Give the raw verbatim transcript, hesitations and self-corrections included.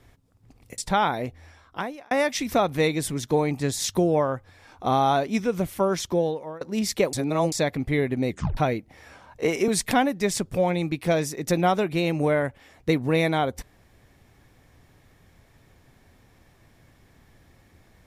It's tie. I, I actually thought Vegas was going to score uh, either the first goal or at least get in the second period to make it tight. It, it was kind of disappointing because it's another game where they ran out of time.